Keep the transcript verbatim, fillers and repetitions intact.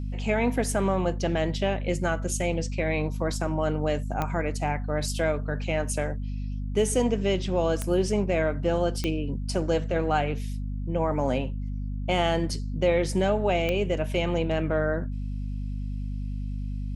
Caring for someone with dementia is not the same as caring for someone with a heart attack or a stroke or cancer. This individual is losing their ability to live their life normally. And there's no way that a family member